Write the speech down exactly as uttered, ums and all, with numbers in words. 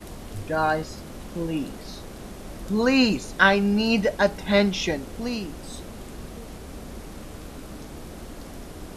Guys, please. Please, I need attention, please.